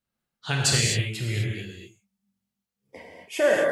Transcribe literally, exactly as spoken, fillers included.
hunting community? Sure.